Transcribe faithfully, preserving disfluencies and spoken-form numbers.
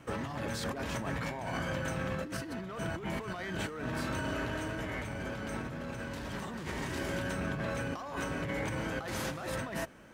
or not have scratched my car. This is not good for my insurance. Oh, oh I smashed my...